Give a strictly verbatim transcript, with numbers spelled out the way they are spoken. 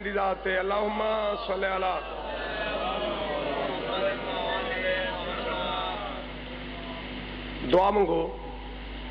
अल्लाहुम्मा सल्ली अला दुआ मंगो।